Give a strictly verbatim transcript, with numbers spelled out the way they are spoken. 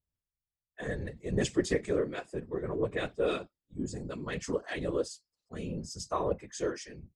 And in this particular method, we're going to look at the using the mitral annulus plane systolic exertion